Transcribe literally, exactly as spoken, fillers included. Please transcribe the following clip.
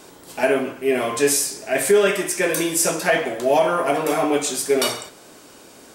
I don't, you know, just, I feel like it's going to need some type of water. I don't know how much it's going to